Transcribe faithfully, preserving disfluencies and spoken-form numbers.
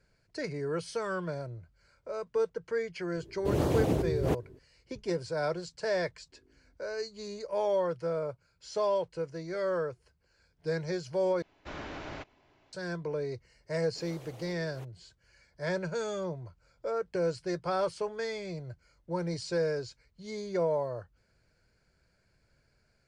to hear a sermon. Uh, but the preacher is George Whitefield. He gives out his text. Uh, ye are the salt of the earth. Then his voice assembly as he begins. And whom uh, does the apostle mean when he says, ye are?